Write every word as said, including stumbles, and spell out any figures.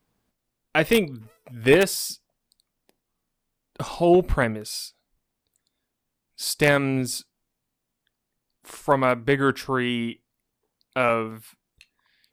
I think this whole premise stems from a bigger tree of